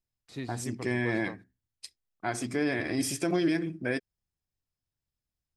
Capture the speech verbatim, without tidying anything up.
Sí, sí, sí, Así por supuesto. que, así que hiciste muy bien. De